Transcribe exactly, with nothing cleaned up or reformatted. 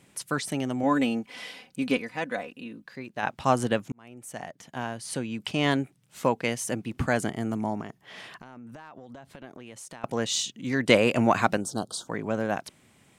It's first thing in the morning, you get your head right. You create that positive mindset uh, so you can focus and be present in the moment. Um, that will definitely establish your day and what happens next for you, whether that's